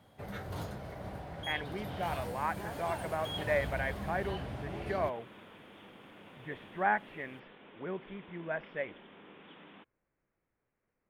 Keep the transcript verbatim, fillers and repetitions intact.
And we've got a lot to talk about today, but I've titled the show, Distractions Will Keep You Less Safe.